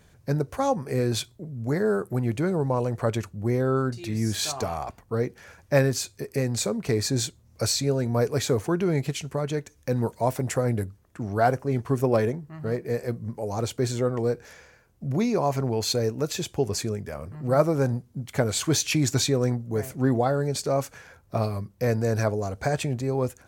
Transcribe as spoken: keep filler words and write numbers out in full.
And the problem is where, when you're doing a remodeling project, where do, do you, you stop? stop, right? And it's, in some cases, a ceiling might, like, so if we're doing a kitchen project and we're often trying to radically improve the lighting, mm-hmm. right? And a lot of spaces are underlit. We often will say, let's just pull the ceiling down mm-hmm. rather than kind of Swiss cheese the ceiling with right. rewiring and stuff. Um, and then have a lot of patching to deal with.